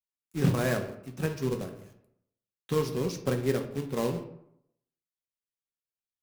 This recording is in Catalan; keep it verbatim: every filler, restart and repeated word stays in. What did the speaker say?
Israel i Transjordània. Tots dos prengueren control